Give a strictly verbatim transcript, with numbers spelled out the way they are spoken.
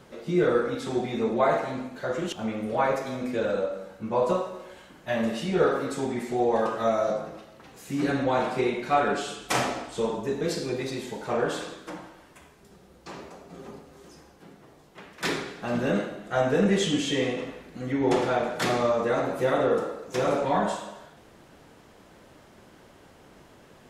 Here it will be the white ink cartridge, I mean white ink uh, bottle, and here it will be for uh, C M Y K colors. So th basically this is for colors. And then and then this machine you will have uh, the other the other the other part.